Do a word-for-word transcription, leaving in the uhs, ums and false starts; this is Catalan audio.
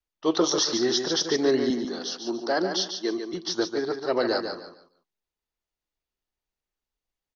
Totes les finestres tenen llindes, muntants i ampits de pedra treballada.